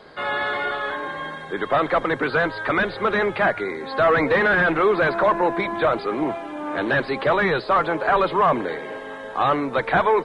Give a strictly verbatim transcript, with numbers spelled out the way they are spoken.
The DuPont Company presents Commencement in Khaki, starring Dana Andrews as Corporal Pete Johnson and Nancy Kelly as Sergeant Alice Romney on The Cavalcade.